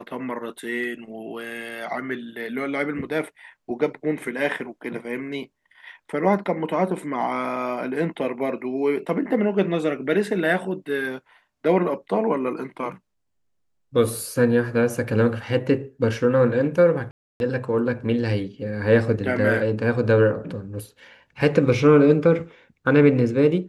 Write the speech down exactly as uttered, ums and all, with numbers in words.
شاطها مرتين وعامل اللي هو اللاعب المدافع، وجاب جون في الاخر وكده فاهمني. فالواحد كان متعاطف مع الانتر برضو. طب انت من وجهة نظرك باريس اللي هياخد دوري الابطال ولا الانتر؟ بص ثانية واحدة بس أكلمك في حتة برشلونة والإنتر، بعد كده أقول لك وأقول لك مين اللي هي... هياخد الد... تمام. اللي هياخد دوري الأبطال. بص، حتة برشلونة والإنتر، أنا بالنسبة لي